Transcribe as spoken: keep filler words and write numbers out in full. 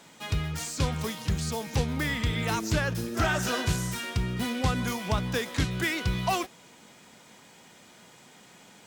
Some for you, some for me. I said presents, wonder what they could be. Oh.